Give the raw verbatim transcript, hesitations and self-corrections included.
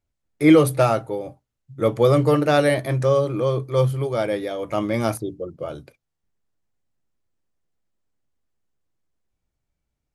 Y los tacos, ¿lo puedo encontrar en, en todos los, los lugares ya o también así por parte?